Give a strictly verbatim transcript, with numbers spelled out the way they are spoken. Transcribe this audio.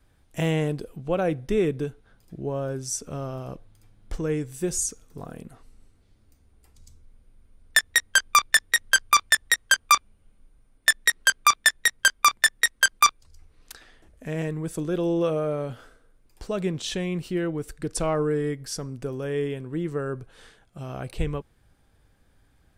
And what I did was uh, play this line. And with a little uh, plug-in chain here with guitar rig, some delay and reverb, uh, I came up